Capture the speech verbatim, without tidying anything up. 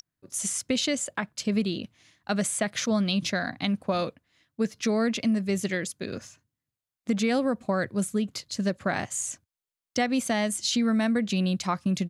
suspicious activity of a sexual nature, end quote, with George in the visitor's booth. The jail report was leaked to the press. Debbie says she remembered Jeannie talking to